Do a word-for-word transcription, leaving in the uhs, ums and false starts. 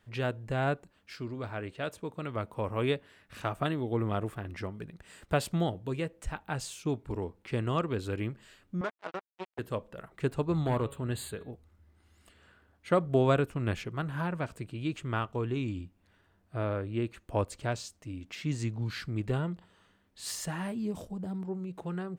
مجدد شروع به حرکت بکنه و کارهای خفنی به قول معروف انجام بدیم. پس ما باید تعصب رو کنار بذاریم. من کتاب دارم، کتاب ماراتون سئو. شاید باورتون نشه، من هر وقتی که یک مقاله‌ای، یک پادکستی، چیزی گوش میدم، سعی خودم رو میکنم